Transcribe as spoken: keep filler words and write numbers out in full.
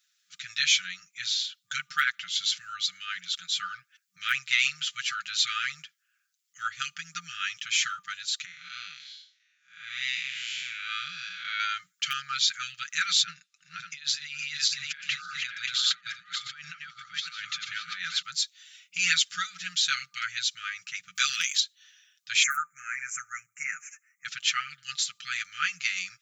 conditioning is good practice as far as the mind is concerned. Mind games which are designed are helping the mind to sharpen its skills. Uh, Thomas Alva Edison is the, is the scientific advancements. He has proved himself by his mind capabilities. The sharp mind is a real gift. If a child wants to play a mind game,